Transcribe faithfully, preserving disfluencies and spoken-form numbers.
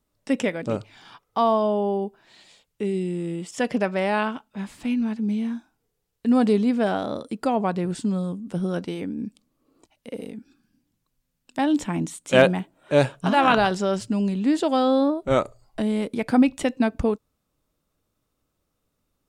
Det kan jeg godt ja. lide. Og øh, så kan der være, hvad fanden var det mere? Nu har det lige været, i går var det jo sådan noget, hvad hedder det, øh, Valentines tema. Ja. Ja. Og der var der altså også nogle i lyserøde. Ja. Øh, jeg kom ikke tæt nok på.